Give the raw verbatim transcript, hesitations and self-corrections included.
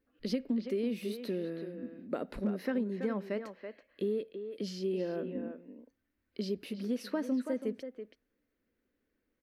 J'ai compté, j'ai compté juste, euh, bah, pour bah, me faire pour une idée en fait, en fait et, et j'ai, j'ai, euh, j'ai publié soixante-sept épisodes.